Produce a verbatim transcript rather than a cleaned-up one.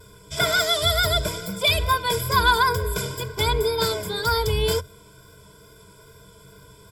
Jacob and Sons depended on money.